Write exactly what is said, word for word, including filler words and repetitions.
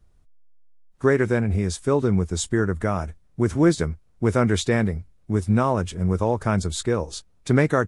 Greater than, and he is filled in with the Spirit of God, with wisdom, with understanding, with knowledge and with all kinds of skills, to make our